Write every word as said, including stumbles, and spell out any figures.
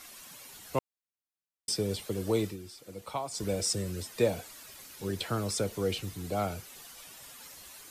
It says, for the wages or the cost of that sin is death, or eternal separation from God.